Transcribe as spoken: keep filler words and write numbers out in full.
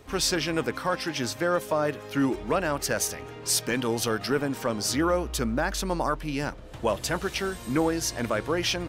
Precision of the cartridge is verified through run-out testing. Spindles are driven from zero to maximum R P M, while temperature, noise, and vibration